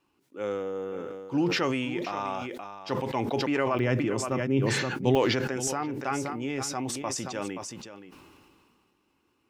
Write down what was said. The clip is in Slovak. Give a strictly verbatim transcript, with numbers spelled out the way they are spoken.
kľúčový a čo potom kopírovali aj tí ostatní, bolo, že ten sám tank nie je samospasiteľný.